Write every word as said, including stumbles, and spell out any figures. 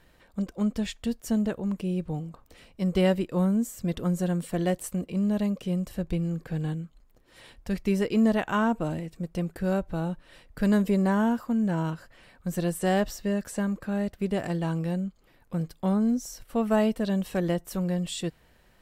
und unterstützende Umgebung, in der wir uns mit unserem verletzten inneren Kind verbinden können. Durch diese innere Arbeit mit dem Körper können wir nach und nach unsere Selbstwirksamkeit wiedererlangen und uns vor weiteren Verletzungen schützen.